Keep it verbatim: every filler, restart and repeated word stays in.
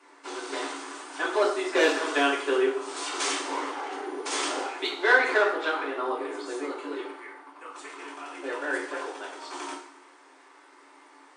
And plus, these guys come down to kill you. Be very careful jumping in elevators, they will kill you. They are very fickle things.